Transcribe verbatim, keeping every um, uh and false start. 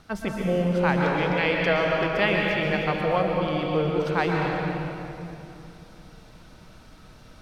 สิบโมงค่ะเดี๋ยวยังไงจะไปแจ้งอีกทีนะครับเพราะว่ามีเบอร์ลูกค้าอยู่